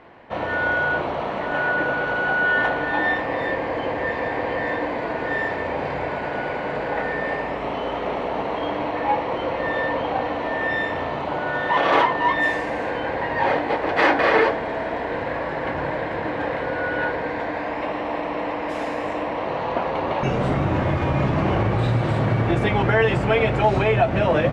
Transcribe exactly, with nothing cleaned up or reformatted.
This thing will barely swing its own weight uphill, eh?